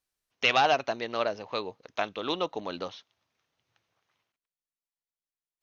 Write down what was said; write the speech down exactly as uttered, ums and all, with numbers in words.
te va a dar también horas de juego, tanto el uno como el dos.